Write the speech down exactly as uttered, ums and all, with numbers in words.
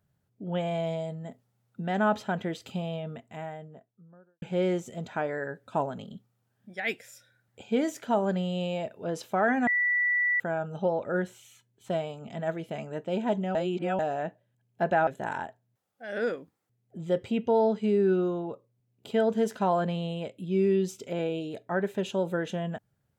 when Menops hunters came and murdered his entire colony. Yikes. His colony was far enough from the whole Earth thing and everything that they had no idea about that. Oh. The people who killed his colony used a artificial version